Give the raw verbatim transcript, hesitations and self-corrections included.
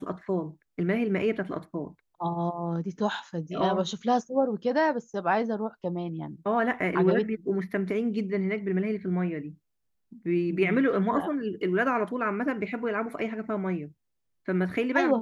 الأطفال، الملاهي المائية بتاعت الأطفال. اه دي تحفة، دي انا اه بشوف لها صور وكده، بس ببقى عايزة اروح كمان يعني. اه لا الولاد عجبتني. بيبقوا مستمتعين جدا هناك بالملاهي اللي في المية دي. بي- مم. بيعملوا هم لا. اصلا الولاد على طول عامة بيحبوا يلعبوا في اي حاجة فيها مية. فما تخيلي بقى ايوه